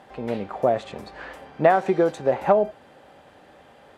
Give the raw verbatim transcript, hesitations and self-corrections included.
Any questions. Now if you go to the help